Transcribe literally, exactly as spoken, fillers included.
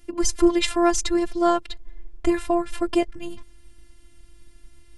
It was foolish for us to have loved, therefore forget me.